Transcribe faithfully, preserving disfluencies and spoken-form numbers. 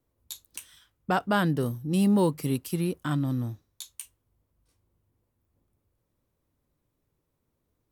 Kpakpando n'ime okirikiri anụnụ.